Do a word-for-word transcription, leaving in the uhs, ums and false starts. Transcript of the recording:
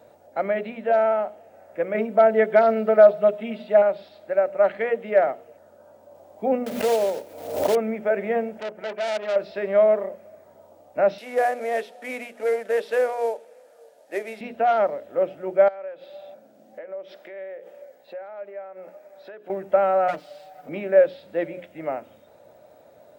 A medida que me iban llegando las noticias de la tragedia, junto con mi ferviente plegaria al Señor, nacía en mi espíritu el deseo de visitar los lugares en los que se hallan sepultadas miles de víctimas.